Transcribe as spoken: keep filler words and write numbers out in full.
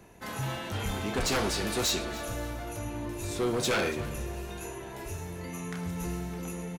你甲这有先做成，所以我才会。